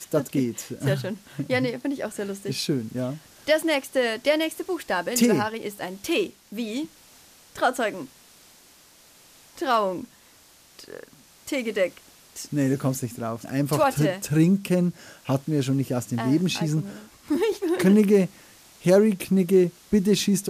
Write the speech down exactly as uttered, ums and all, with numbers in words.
das geht. Sehr schön. Ja, nee, finde ich auch sehr lustig. Ist schön, ja. Das nächste, der nächste Buchstabe, lieber Harry, ist ein T, wie Trauzeugen, Trauung, Teegedeck. Nee, du kommst nicht drauf. Einfach tr trinken, hatten wir schon nicht aus dem äh, Leben schießen. Knigge, Harry Knigge, bitte schießt